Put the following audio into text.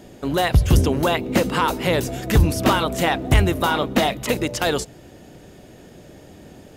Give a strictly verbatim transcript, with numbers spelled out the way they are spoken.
Laps, twist and whack, hip-hop heads, give them spinal tap, and they vinyl back, take their titles.